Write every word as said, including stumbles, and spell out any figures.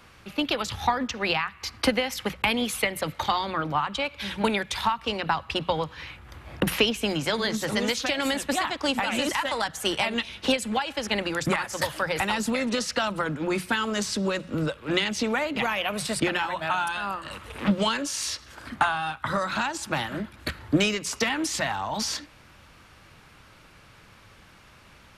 I think it was hard to react to this with any sense of calm or logic mm-hmm. when you're talking about people facing these illnesses, and this gentleman specifically yeah. faces epilepsy, and, and his wife is going to be responsible yes. for his. And as we've discovered, we found this with Nancy Reagan. Right, I was just you know, uh, oh. once uh, her husband needed stem cells.